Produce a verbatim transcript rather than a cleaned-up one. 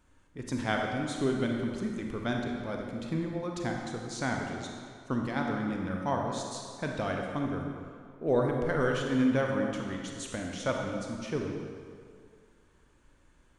its inhabitants, who had been completely prevented by the continual attacks of the savages from gathering in their harvests, had died of hunger, or had perished in endeavoring to reach the Spanish settlements in Chile.